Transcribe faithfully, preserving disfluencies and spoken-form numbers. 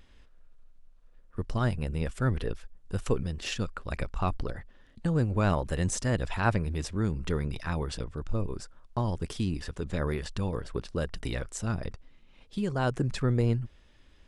Replying in the affirmative, the footman shook like a poplar, knowing well that instead of having in his room during the hours of repose all the keys of the various doors which led to the outside, he allowed them to remain